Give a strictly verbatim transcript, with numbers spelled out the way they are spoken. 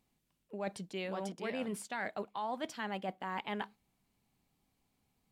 what to do, what to do, where to even start. Oh, all the time I get that. And